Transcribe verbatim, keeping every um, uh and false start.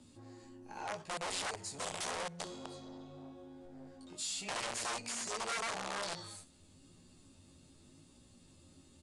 I've been way too much, but she takes it off.